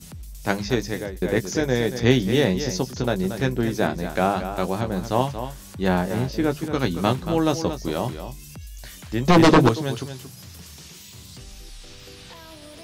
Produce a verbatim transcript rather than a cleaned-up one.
당시에 제가 이제 넥슨을 제이의 엔씨소프트나 닌텐도이지 않을까 라고 하면서 야 엔씨가 주가가 이만큼 올랐었고요. 닌텐도도 보시면 주...